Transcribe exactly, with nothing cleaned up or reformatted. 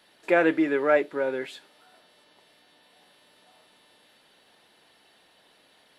Got to be the Wright brothers.